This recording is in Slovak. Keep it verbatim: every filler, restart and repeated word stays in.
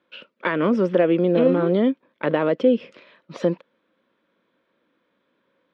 Áno, so zdravými normálne. Mm. A dávate ich? Sem